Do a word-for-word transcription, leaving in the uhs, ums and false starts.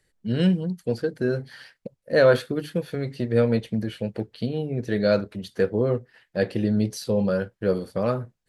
Uhum, com certeza. É, eu acho que o último filme que realmente me deixou um pouquinho intrigado que de terror é aquele Midsommar, já ouviu falar?